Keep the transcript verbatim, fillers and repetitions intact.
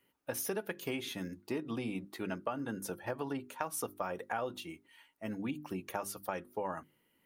Acidification did lead to an abundance of heavily calcified algae and weakly calcified forum.